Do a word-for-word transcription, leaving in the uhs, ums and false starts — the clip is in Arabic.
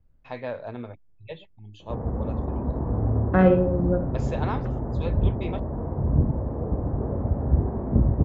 حاجة أنا ما باحبهاش، أنا مش هاروح ولا أدخل ولا أي حاجة. ايوه بالظبط. بس أنا عاوز أسألك سؤال، دول بيمشّوا